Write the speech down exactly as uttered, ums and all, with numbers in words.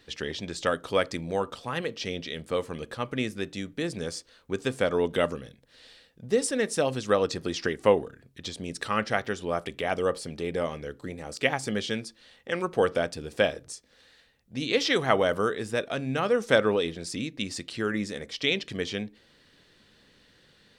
administration to start collecting more climate change info from the companies that do business with the federal government. This in itself is relatively straightforward. It just means contractors will have to gather up some data on their greenhouse gas emissions and report that to the feds. The issue, however, is that another federal agency, the Securities and Exchange Commission,